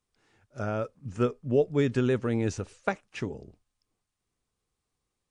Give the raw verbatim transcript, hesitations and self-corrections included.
uh, that what we're delivering is a factual